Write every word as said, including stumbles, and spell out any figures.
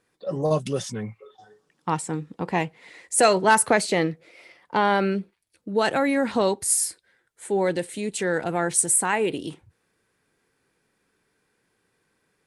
I loved listening. Awesome. Okay. So last question. Um, what are your hopes for the future of our society?